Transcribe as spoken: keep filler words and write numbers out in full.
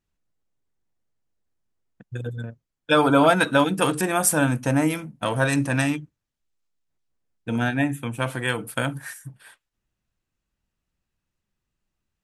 آه، لو لو انا لو انت قلت لي مثلا انت نايم او هل انت نايم، لما انا نايم فمش عارف اجاوب، فاهم؟